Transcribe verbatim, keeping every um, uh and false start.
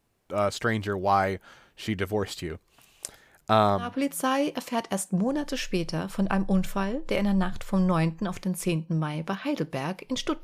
uh, stranger why she divorced you. Um, Die Polizei erfährt erst Monate später von einem Unfall, der in der Nacht vom neunten auf den zehnten Mai bei Heidelberg in Stuttgart